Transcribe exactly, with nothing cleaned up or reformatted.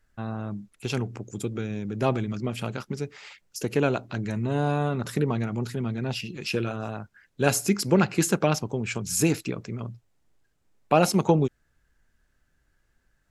יש לנו פה קבוצות בדאבלים, אז מה אפשר לקחת מזה? נסתכל על ההגנה, נתחיל עם ההגנה, בוא נתחיל עם ההגנה של ה-Last Six, בוא נקריסטל פלאס מקום ראשון, זה הפתיע אותי מאוד. פלאס מקום ראשון.